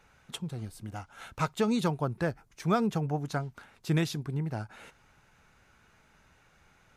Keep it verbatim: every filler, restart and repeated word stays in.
총장이었습니다. 박정희 정권 때 중앙정보부장 지내신 분입니다.